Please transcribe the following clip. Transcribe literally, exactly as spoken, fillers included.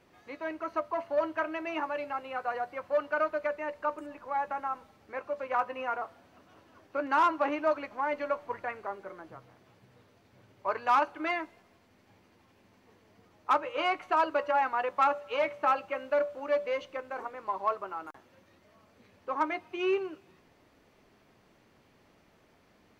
नहीं तो इनको सबको फोन करने में ही हमारी नानी याद आ जाती है। फोन करो तो कहते हैं कब लिखवाया था नाम, मेरे को तो याद नहीं आ रहा। तो नाम वही लोग लिखवाएं जो लोग फुल टाइम काम करना चाहते हैं। और लास्ट में अब एक साल बचा है हमारे पास। एक साल के अंदर पूरे देश के अंदर हमें माहौल बनाना है। तो हमें तीन